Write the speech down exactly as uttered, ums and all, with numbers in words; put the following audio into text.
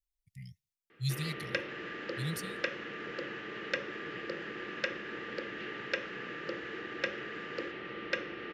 Who's that guy? You know what I'm saying?